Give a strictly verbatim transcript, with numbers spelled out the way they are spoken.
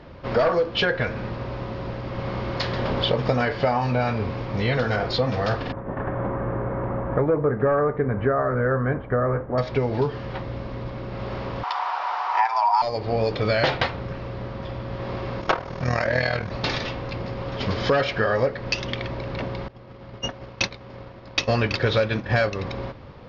Garlic chicken. Something I found on the internet somewhere. A little bit of garlic in the jar there, minced garlic left over. Add a little olive oil to that. I'm going to add some fresh garlic. Only because I didn't have a